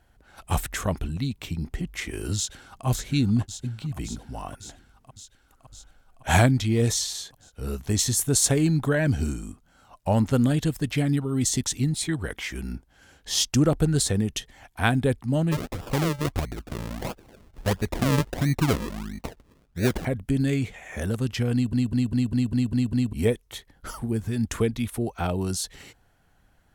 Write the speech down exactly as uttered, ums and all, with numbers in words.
of Trump leaking pictures of him giving one. And yes, uh, this is the same Graham who, on the night of the January sixth insurrection, stood up in the Senate and admonished fellow Republicans that the what had been a hell of a journey, yet within twenty-four hours,